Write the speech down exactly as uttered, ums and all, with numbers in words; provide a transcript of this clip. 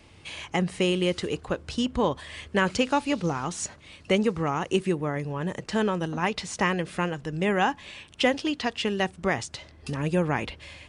and failure to equip people. Now take off your blouse, then your bra if you're wearing one. Turn on the light, stand in front of the mirror, gently touch your left breast. Now you're right.